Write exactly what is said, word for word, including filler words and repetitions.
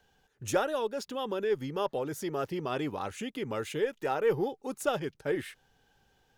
જ્યારે ઓગસ્ટમાં મને વીમા પોલિસીમાંથી મારી વાર્ષિકી મળશે ત્યારે હું ઉત્સાહિત થઈશ.